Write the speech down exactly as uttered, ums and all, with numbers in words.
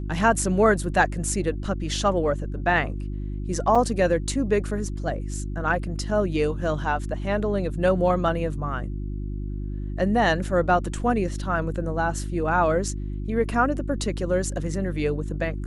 I had some words with that conceited puppy Shuttleworth at the bank. He's altogether too big for his place, and I can tell you he'll have the handling of no more money of mine." And then, for about the twentieth time within the last few hours, he recounted the particulars of his interview with the bank